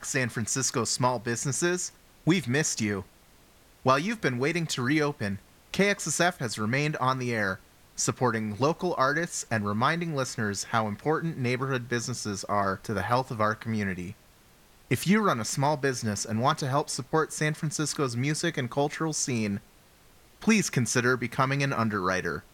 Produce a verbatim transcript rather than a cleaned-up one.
San Francisco small businesses, we've missed you. While you've been waiting to reopen, K X S F has remained on the air, supporting local artists and reminding listeners how important neighborhood businesses are to the health of our community. If you run a small business and want to help support San Francisco's music and cultural scene, please consider becoming an underwriter.